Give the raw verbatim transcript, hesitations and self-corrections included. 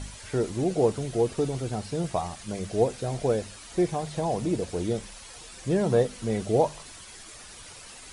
是如果中国推动这项新法，美国将会非常强有力的回应。您认为美国